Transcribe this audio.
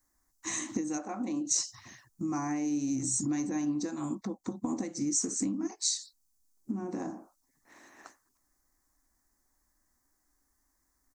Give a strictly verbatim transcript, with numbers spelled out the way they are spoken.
Exatamente. Mas, mas a Índia não, por, por conta disso, assim, mas nada.